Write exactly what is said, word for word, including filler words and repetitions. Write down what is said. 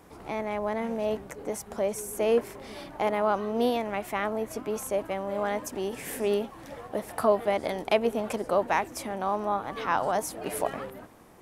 And I want to make this place safe, and I want me and my family to be safe, and we want it to be free with COVID, and everything could go back to normal and how it was before.